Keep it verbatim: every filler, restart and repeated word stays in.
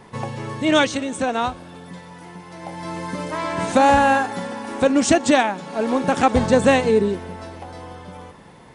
اثنين وعشرين سنة. ف... فلنشجع المنتخب الجزائري